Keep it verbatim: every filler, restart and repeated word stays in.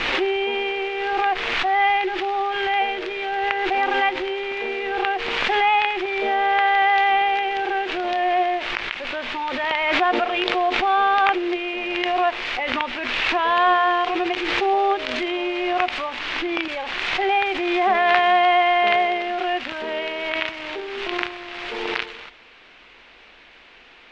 elle ouvre les yeux vers l'azur, les vierges ce sont des abricots pas mûrs, elles ont peu de charme mais ils sont durs pour cuire les vierges.